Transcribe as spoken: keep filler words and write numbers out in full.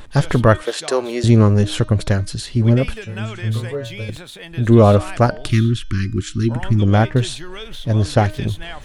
After breakfast, still musing on the circumstances, he went upstairs and over his bed and drew out a flat canvas bag which lay between the mattress and the sacking.